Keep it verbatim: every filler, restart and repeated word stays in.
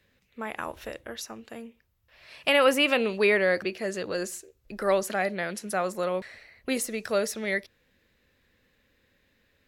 my outfit or something. And it was even weirder because it was girls that I had known since I was little. We used to be close when we were